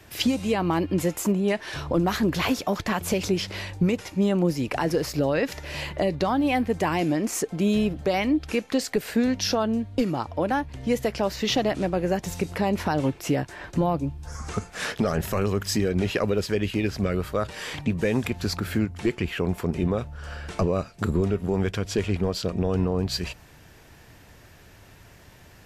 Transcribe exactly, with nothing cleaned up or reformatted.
Vier Diamanten sitzen hier und machen gleich auch tatsächlich mit mir Musik. Also es läuft. Äh, Donny and the Diamonds, die Band gibt es gefühlt schon immer, oder? Hier ist der Klaus Fischer, der hat mir aber gesagt, es gibt keinen Fallrückzieher. Morgen. Nein, Fallrückzieher nicht, aber das werde ich jedes Mal gefragt. Die Band gibt es gefühlt wirklich schon von immer, aber gegründet wurden wir tatsächlich neunzehnhundertneunundneunzig.